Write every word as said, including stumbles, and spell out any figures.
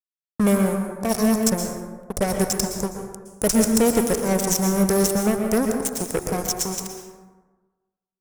No, not after, replied the detective, but he stated that houses nowadays were not built with secret passages.